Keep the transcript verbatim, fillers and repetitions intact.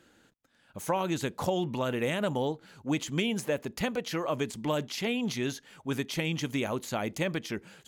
A frog is a cold-blooded animal, which means that the temperature of its blood changes with a change of the outside temperature.